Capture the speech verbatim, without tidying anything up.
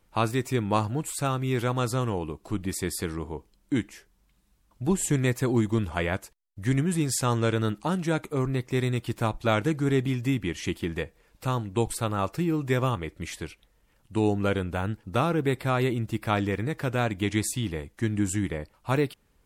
Hazreti Mahmud Sami Ramazanoğlu Kuddise Sirruhu. üç. Bu sünnete uygun hayat, günümüz insanlarının ancak örneklerini kitaplarda görebildiği bir şekilde tam doksan altı yıl devam etmiştir. Doğumlarından Dar-ı Bekâya intikallerine kadar gecesiyle, gündüzüyle, hareket